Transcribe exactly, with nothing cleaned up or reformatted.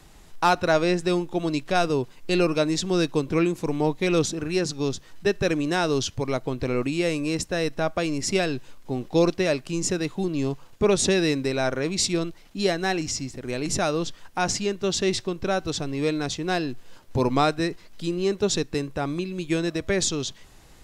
A través de un comunicado, el organismo de control informó que los riesgos determinados por la Contraloría en esta etapa inicial, con corte al quince de junio, proceden de la revisión y análisis realizados a ciento seis contratos a nivel nacional por más de quinientos setenta mil millones de pesos,